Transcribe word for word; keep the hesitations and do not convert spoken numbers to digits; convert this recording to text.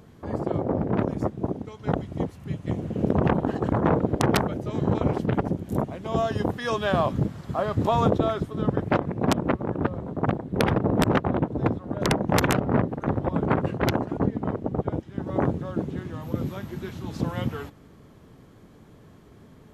Please don't, please don't make me keep speaking. It's its own punishment. I know how you feel now. I apologize for everything. Unconditional surrender.